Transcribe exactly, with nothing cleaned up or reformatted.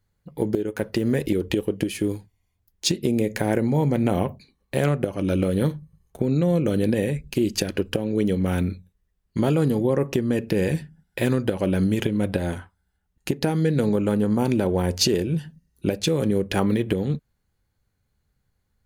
obedo ka timme i otiko ducu, ci i nge kare mo manok en odoko lalonyo kun nongo lonyone ki i cato tong winyo man. Ma lonyo woto ki medde en odoko lamiti mada. Ki tam me nongo lonyo man lawang acel, laco ni otamo ni dong